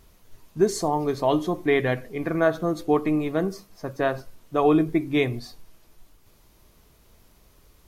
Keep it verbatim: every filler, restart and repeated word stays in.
This song is also played at international sporting events such as the Olympic Games.